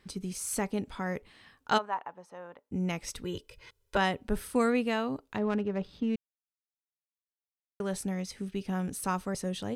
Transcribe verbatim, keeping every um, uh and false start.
to the second part of that episode next week. But before we go, I want to give a huge listeners who've become software socialites.